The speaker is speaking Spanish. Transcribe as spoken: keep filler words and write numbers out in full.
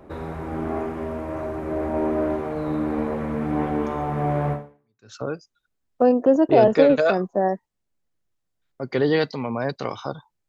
¿Sabes? O incluso ¿Y a qué quedarse a hora, descansar. a qué hora llega tu mamá de trabajar?